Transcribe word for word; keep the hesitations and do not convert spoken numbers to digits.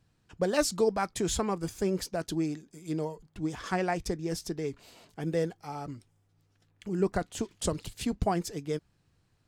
But let's go back to some of the things that we, you know, we highlighted yesterday, and then um, we'll look at two, some few points again.